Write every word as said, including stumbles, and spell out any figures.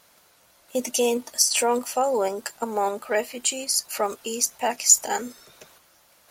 It gained a strong following among refugees from East Pakistan.